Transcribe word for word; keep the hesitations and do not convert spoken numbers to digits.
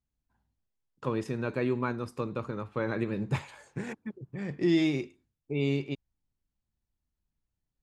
como diciendo que hay humanos tontos que nos pueden alimentar. Y, y,